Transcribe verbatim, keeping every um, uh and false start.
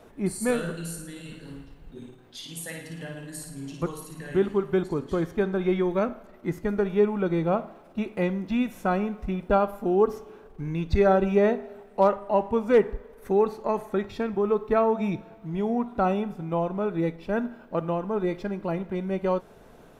इसमें बिल्कुल बिल्कुल, तो इसके अंदर यही होगा, इसके अंदर ये रूल लगेगा कि M G sine theta force नीचे आ रही है और ऑपोजिट फोर्स ऑफ फ्रिक्शन बोलो क्या होगी, म्यू टाइम्स नॉर्मल रिएक्शन, और नॉर्मल रिएक्शन इंक्लाइन प्लेन में क्या होता है,